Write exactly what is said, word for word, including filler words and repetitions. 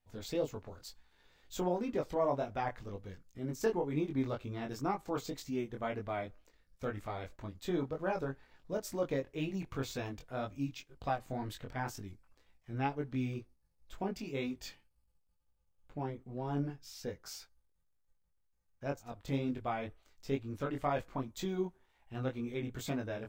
their sales reports. So we'll need to throttle that back a little bit. And instead what we need to be looking at is not four hundred sixty-eight divided by thirty-five point two, but rather let's look at eighty percent of each platform's capacity. And that would be twenty-eight point one six. That's obtained by taking thirty-five point two and looking at eighty percent of that. If,